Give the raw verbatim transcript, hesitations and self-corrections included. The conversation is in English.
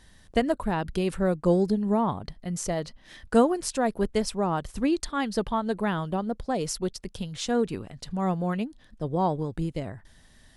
Then the crab gave her a golden rod, and said, "Go and strike with this rod three times upon the ground on the place which the king showed you, and tomorrow morning the wall will be there."